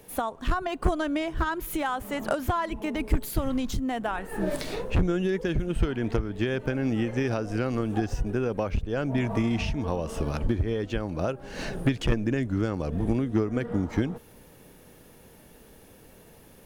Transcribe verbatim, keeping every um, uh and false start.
Hem ekonomi hem siyaset, özellikle de Kürt sorunu için ne dersiniz? Şimdi öncelikle şunu söyleyeyim tabii. C H P'nin yedi Haziran öncesinde de başlayan bir değişim havası var. Bir heyecan var. Bir kendine güven var. Bunu görmek mümkün.